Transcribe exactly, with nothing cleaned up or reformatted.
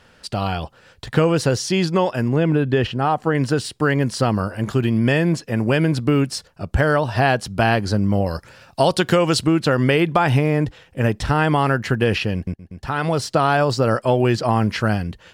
style. Tecovas has seasonal and limited edition offerings this spring and summer, including men's and women's boots, apparel, hats, bags, and more. All Tecovas boots are made by hand in a time-honored tradition. Timeless styles that are always on trend.